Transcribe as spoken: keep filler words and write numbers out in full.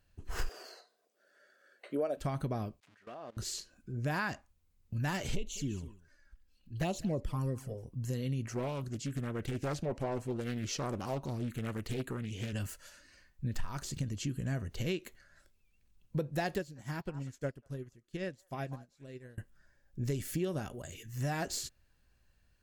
You want to talk about drugs? That when that hits you, that's more powerful than any drug that you can ever take. That's more powerful than any shot of alcohol you can ever take or any hit of an intoxicant that you can ever take. But that doesn't happen when you start to play with your kids. Five minutes later, they feel that way. That's